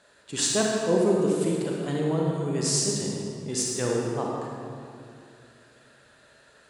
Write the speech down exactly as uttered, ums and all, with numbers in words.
To step over the feet of anyone who is sitting is ill luck.